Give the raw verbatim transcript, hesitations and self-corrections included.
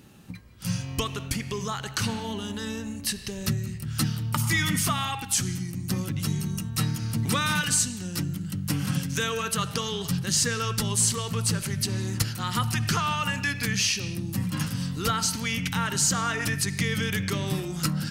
but the people that are calling in today are few and far between. But you were listening. Their words are dull, their syllables slow, but every day I have to call into this show. Last week I decided to give it a go.